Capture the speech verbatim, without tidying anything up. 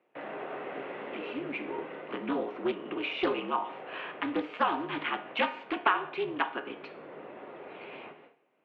As usual, the north wind was showing off, and the sun had had just about enough of it.